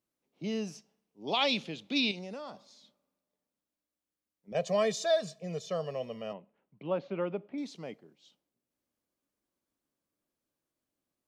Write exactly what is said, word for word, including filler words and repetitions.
His life is being in us. And that's why he says in the Sermon on the Mount, blessed are the peacemakers.